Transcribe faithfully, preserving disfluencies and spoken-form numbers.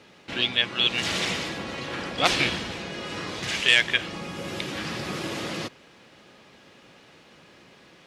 Wegen der blöden Waffenstärke.